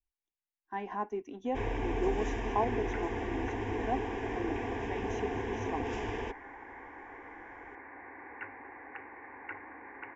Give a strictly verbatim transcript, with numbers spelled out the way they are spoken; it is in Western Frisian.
Hy hat dit jier de Joast Albertsman stjoerde oan de provinsje Fryslân.